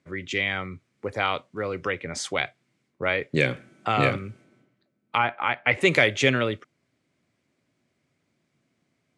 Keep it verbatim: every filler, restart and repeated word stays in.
every jam without really breaking a sweat. Right. Yeah. Um, yeah. I, I, I think I generally